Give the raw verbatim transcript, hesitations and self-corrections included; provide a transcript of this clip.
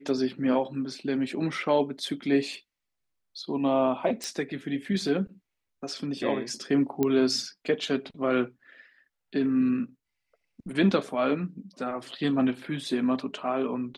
dass ich mir auch ein bisschen mich umschaue bezüglich so einer Heizdecke für die Füße. Das finde ich auch Mhm. extrem cooles Gadget, weil im Winter vor allem, da frieren meine Füße immer total und